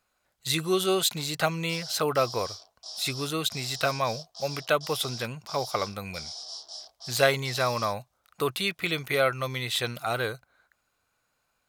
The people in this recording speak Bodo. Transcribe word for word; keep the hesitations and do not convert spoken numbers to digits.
जिगुजौ स्निजिथाम नि सौदागर (जिगुजौ स्निजिथाम) आव अमिताभ बच्चनजों फाव खालामदोंमोन, जायनि जाउनाव द'थि फिल्मफेयार नमिनेशन आरो